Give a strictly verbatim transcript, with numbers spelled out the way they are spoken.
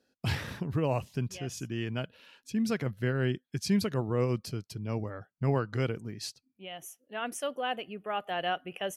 real authenticity. Yes. And that seems like a very, it seems like a road to, to nowhere, nowhere good, at least. Yes. No, I'm so glad that you brought that up, because